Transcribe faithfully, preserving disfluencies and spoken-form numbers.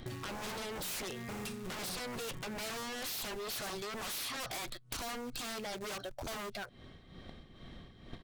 Eminence Free. Presently, a mayoral service rally was held at the Tom Tay Library of the Kuomintang.